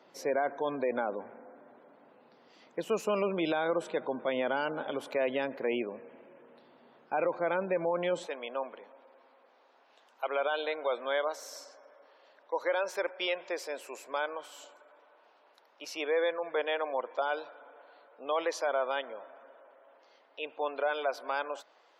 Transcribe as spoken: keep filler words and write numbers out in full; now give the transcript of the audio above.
será condenado. Esos son los milagros que acompañarán a los que hayan creído. Arrojarán demonios en mi nombre, hablarán lenguas nuevas, cogerán serpientes en sus manos, y si beben un veneno mortal, no les hará daño. Impondrán las manos